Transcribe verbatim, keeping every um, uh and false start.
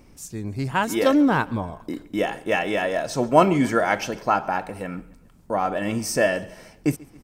He has yeah. done that, Mark. Yeah, yeah, yeah, yeah. So one user actually clapped back at him, Rob, and he said, it's